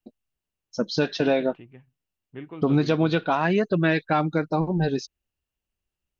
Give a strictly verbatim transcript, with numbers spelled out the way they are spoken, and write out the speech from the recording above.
सबसे अच्छा रहेगा। ठीक है, बिल्कुल तुमने जब बिल्कुल। मुझे कहा ही है तो मैं एक काम करता हूँ, मैं